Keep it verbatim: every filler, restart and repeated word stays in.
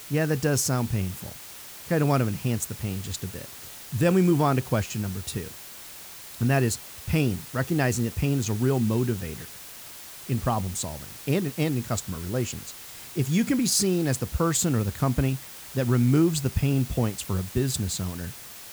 Yeah, that does sound painful. Kind of want to enhance the pain just a bit. Then we move on to question number two, and that is pain, recognizing that pain is a real motivator in problem solving and in, and in customer relations. If you can be seen as the person or the company that removes the pain points for a business owner,